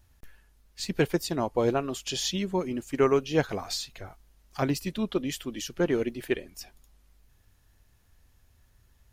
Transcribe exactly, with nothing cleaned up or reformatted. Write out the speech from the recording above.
Si perfezionò poi l'anno successivo in filologia classica all'Istituto di Studi Superiori di Firenze.